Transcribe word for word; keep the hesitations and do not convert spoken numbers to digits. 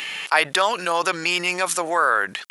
I don't know the meaning of the word.